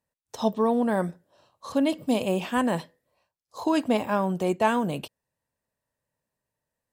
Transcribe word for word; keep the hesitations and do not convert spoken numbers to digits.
Tá brónarm, chunig mé é Hannah, chuaigh mé ann dé domhnaigh.